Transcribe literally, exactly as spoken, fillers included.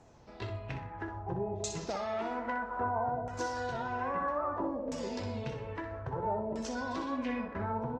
रिश्ता